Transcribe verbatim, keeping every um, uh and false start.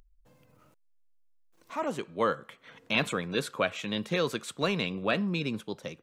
How does it work? Answering this question entails explaining when meetings will take